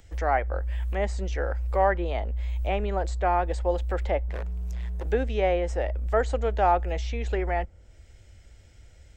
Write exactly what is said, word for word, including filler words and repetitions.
driver, messenger, guardian, ambulance dog, as well as protector. The Bouvier is a versatile dog and is usually around